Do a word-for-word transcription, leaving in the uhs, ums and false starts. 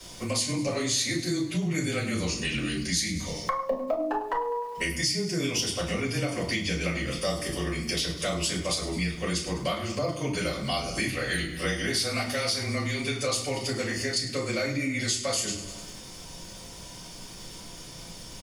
Información para hoy siete de octubre del año dos mil veinticinco. veintisiete de los españoles de la Flotilla de la Libertad que fueron interceptados el pasado miércoles por varios barcos de la Armada de Israel regresan a casa en un avión de transporte del Ejército del Aire y el Espacio.